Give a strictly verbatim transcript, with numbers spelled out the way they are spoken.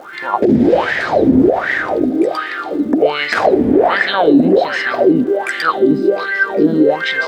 Hello， hello， 我是小五，小五，小五是